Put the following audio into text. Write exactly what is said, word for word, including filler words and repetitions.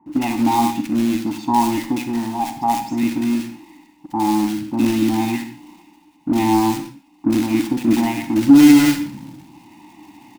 you have a master's degree, so slowly, quicker, laptop, same thing. Um, doesn't really matter. Now, I'm going to click and drag from here.